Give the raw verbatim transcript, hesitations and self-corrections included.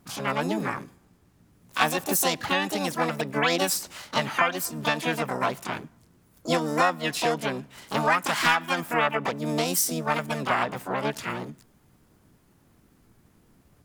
Shana Newman, as if to say parenting is one of the greatest and hardest adventures of a lifetime. You'll love your children and want to have them forever, but you may see one of them die before their time.